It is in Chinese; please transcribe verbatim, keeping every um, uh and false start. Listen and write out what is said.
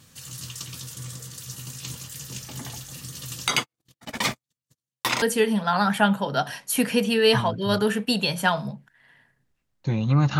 歌其实挺朗朗上口的，去 K T V 好多都是必点项目。对，因为它。